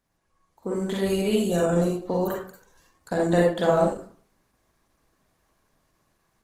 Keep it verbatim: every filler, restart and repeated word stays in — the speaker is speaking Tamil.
குன்றேறி யானைப்போர் கண்டற்றால்